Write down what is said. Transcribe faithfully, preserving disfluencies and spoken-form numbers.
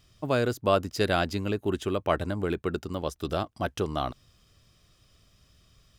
Virus ബാധിച്ച രാജ്യങ്ങളെക്കുറിച്ചുള്ള പഠനം വെളിപ്പെടുത്തുന്ന വസ്തുത മറ്റൊന്നാണ്.